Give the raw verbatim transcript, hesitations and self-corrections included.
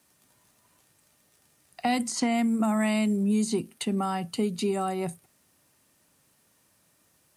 Add Sam Moran music to my T G I F